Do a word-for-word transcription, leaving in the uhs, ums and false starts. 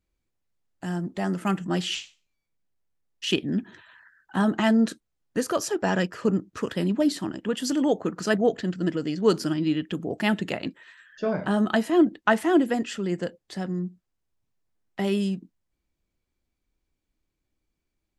um, down the front of my sh shin. Um, and this got so bad I couldn't put any weight on it, which was a little awkward because I'd walked into the middle of these woods and I needed to walk out again. Sure. Um, I found I found eventually that um, a